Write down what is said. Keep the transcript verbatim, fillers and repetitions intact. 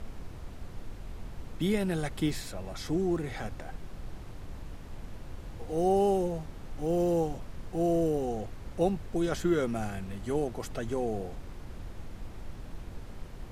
Pienellä kissalla suuri hätä. Oo, oo, oo, omppuja syömään joukosta joo.